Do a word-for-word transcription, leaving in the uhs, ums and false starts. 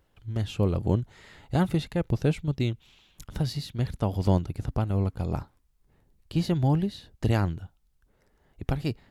μεσόλαβουν, εάν φυσικά υποθέσουμε ότι θα ζήσει μέχρι τα ογδόντα και θα πάνε όλα καλά. Και είσαι μόλις τριάντα. Υπάρχει